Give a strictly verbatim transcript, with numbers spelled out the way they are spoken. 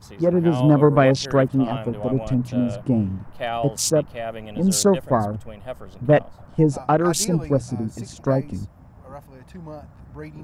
Yet it is never by a striking effort that attention is gained, except insofar that his utter simplicity is striking.